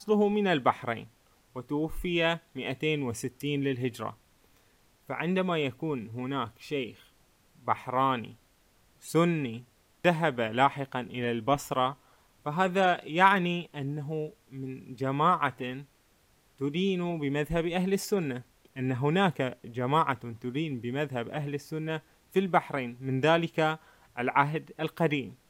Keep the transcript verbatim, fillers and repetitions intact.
أصله من البحرين وتوفي مئتين وستين للهجرة. فعندما يكون هناك شيخ بحراني سني ذهب لاحقا إلى البصرة، فهذا يعني أنه من جماعة تدين بمذهب أهل السنة، أن هناك جماعة تدين بمذهب أهل السنة في البحرين من ذلك العهد القديم.